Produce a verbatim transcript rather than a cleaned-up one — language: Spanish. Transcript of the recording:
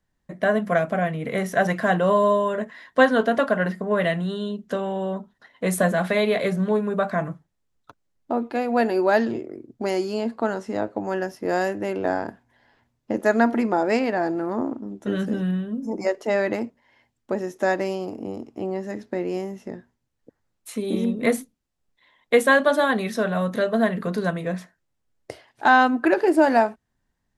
esta temporada para venir es, hace calor, pues no tanto calor, es como veranito, está esa feria, es muy, muy bacano. Ok, bueno, igual Medellín es conocida como la ciudad de la eterna primavera, ¿no? Entonces Ujú. sería chévere pues estar en, en- en esa experiencia. Y Sí, sí, es, esta vez vas a venir sola, otras vas a venir con tus amigas. am, creo que sola.